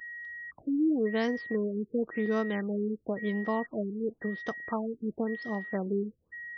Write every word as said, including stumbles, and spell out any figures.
Events may also trigger memories that involve a need to stockpile items of value.